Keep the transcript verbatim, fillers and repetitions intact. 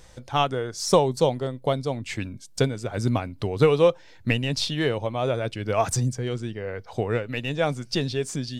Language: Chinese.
它的受众跟观众群真的是还是蛮多，所以我说每年七月有环保大赛才觉得啊，自行车又是一个火热，每年这样子间歇刺激，